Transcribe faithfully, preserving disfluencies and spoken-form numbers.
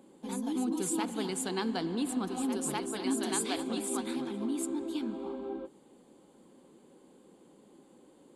Muchos árboles sonando al mismo tiempo. Muchos árboles sonando al mismo tiempo.